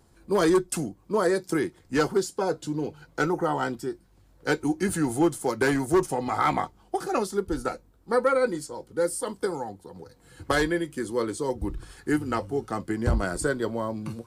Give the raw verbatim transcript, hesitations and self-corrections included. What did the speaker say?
No, I hear two. No, I hear three. You whisper to no. And no crowd want it. And if you vote for, then you vote for Mahama. What kind of sleep is that? My brother needs help. There's something wrong somewhere. But in any case, well, it's all good. If Napo campaign, I send them one